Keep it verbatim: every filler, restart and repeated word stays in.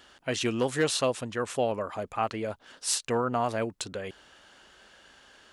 As you love yourself and your father, Hypatia, stir not out today.